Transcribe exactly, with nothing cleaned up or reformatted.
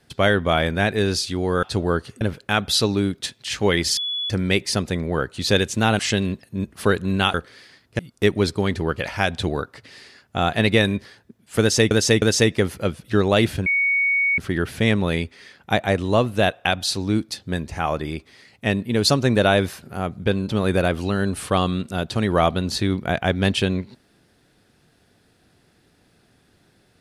inspired by, and that is your to work kind of absolute choice to make something work. You said it's not an option for it not, it was going to work. It had to work. Uh, and again, for the sake, for the sake, for the sake of, of your life and for your family, I, I love that absolute mentality. And, you know, something that I've uh, been, ultimately that I've learned from uh, Tony Robbins, who I, I mentioned